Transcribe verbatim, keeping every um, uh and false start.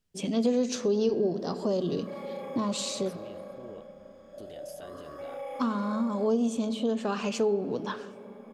钱，那就是除以五的汇率，那是四四点三现在。啊，我以前去的时候还是五的。